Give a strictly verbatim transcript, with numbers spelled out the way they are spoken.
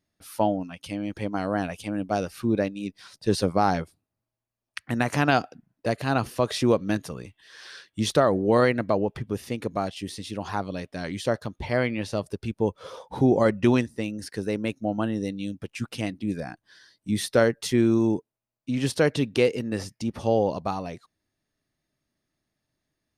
phone. I can't even pay my rent. I can't even buy the food I need to survive. And that kind of that kind of fucks you up mentally. You start worrying about what people think about you since you don't have it like that. You start comparing yourself to people who are doing things because they make more money than you, but you can't do that. You start to, you just start to get in this deep hole about like,